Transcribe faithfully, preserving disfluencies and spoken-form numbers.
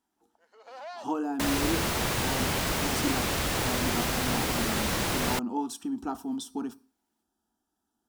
Holland on all streaming platforms, Spotify.